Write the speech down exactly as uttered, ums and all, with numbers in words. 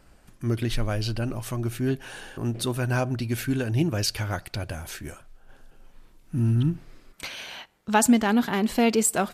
möglicherweise dann auch von Gefühl. Und insofern haben die Gefühle einen Hinweischarakter dafür. Mhm. Was mir da noch einfällt, ist auch